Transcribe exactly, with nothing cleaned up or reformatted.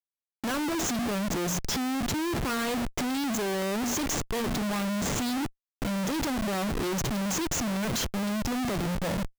Number sequence is T two five three zero six eight one C and date of birth is twenty-sixth March nineteen thirty-four.